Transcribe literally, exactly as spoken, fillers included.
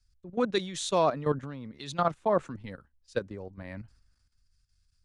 "The wood that you saw in your dream is not far from here," said the old man.